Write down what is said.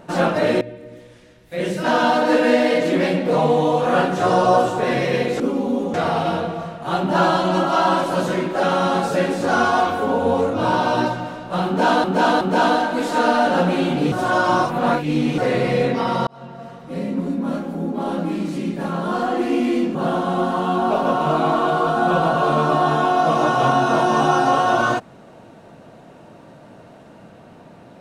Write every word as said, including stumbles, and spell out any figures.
Festa del reggimento aranciò spezzuta, andando basta città senza forma, andando, andando i salamini a chi tema, e noi Marcuma visita